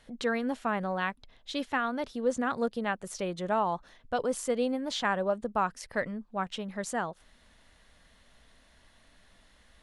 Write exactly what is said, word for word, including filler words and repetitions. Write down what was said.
During the final act, she found that he was not looking at the stage at all, but was sitting in the shadow of the box curtain, watching herself.